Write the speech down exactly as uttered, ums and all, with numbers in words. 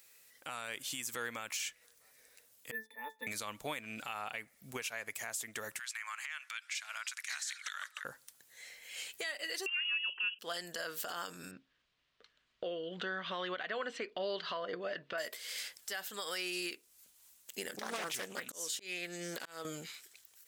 uh, he's very much, his casting is on point, and uh, I wish I had the casting director's name on hand, but shout out to the casting director. Yeah, it's a blend of um, older Hollywood. I don't want to say old Hollywood, but definitely, you know, Don Johnson, Michael Sheen, um,